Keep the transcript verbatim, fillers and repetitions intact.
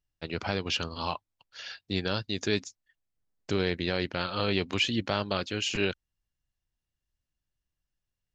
感觉拍的不是很好。你呢？你最，对，比较一般，呃，也不是一般吧，就是